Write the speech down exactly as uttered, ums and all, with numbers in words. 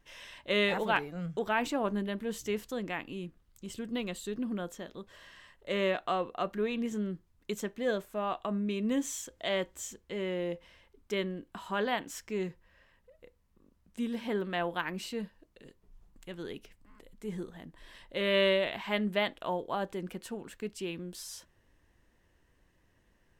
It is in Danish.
Øh, ora- Orangeordenen, den blev stiftet engang i, i slutningen af syttenhundredetallet, øh, og, og blev egentlig sådan etableret for at mindes, at øh, den hollandske Wilhelm af Orange, øh, jeg ved ikke, det hed han, øh, han vandt over den katolske James